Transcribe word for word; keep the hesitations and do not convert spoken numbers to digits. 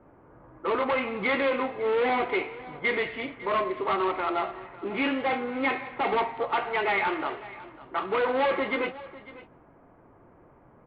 loolu mooy ngëneelu woote jëme ci borom bi subhanahu wa taala ngir nga ñag sa bopp ak ña ngay àndal ndax booy woote jëme